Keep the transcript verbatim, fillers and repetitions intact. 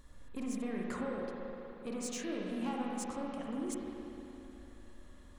It is very cold. It is true, he had on his cloak at least